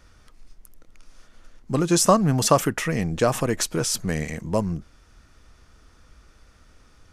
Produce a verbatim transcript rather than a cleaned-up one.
बलूचिस्तान में मुसाफिर train Jafar express में बम